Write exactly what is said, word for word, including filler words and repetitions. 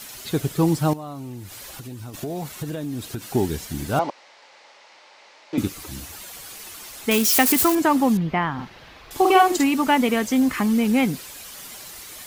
시각 교통 상황 확인하고 헤드라인 뉴스 듣고 오겠습니다. 네, 이 시각 교통정보입니다. 폭염주의보가 내려진 강릉은